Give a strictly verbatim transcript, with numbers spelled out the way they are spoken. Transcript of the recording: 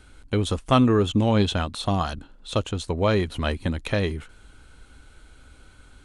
There was a thunderous noise outside, such as the waves make in a cave.